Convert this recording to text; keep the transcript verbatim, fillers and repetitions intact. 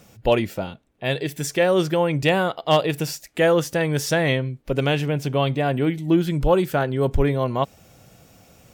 body fat. And if the scale is going down, uh, if the scale is staying the same, but the measurements are going down, you're losing body fat and you are putting on muscle.